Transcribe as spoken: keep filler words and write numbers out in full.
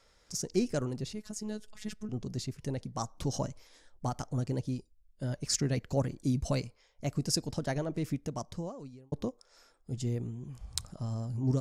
এই কারণে যে শেখ হাসিনা শেষ পর্যন্ত দেশে ফিরতে নাকি বাধ্য হয় বা তা ওনাকে নাকি এক্সট্রাডাইট করে এই ভয়ে। এক হইতেছে কোথাও জায়গা না পেয়ে ফিরতে বাধ্য হওয়া, ওই এর মতো ওই যে মুরাদ